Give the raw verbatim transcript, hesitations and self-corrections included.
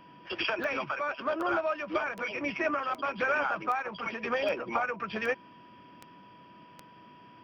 Lei fa, ma non la voglio fare perché mi sembra una baggianata fare un procedimento, fare un procedimento.